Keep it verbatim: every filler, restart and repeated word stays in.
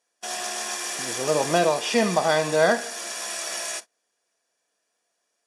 There's a little metal shim behind there.